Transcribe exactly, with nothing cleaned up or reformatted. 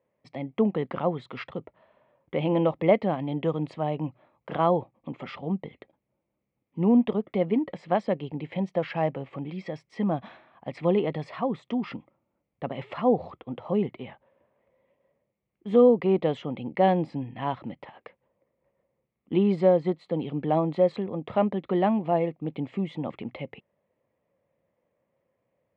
ist ein dunkelgraues Gestrüpp. Da hängen noch Blätter an den dürren Zweigen, grau und verschrumpelt. Nun drückt der Wind das Wasser gegen die Fensterscheibe von Lisas Zimmer, als wolle er das Haus duschen. Dabei faucht und heult er. So geht das schon den ganzen Nachmittag. Lisa sitzt an ihrem blauen Sessel und trampelt gelangweilt mit den Füßen auf dem Teppich.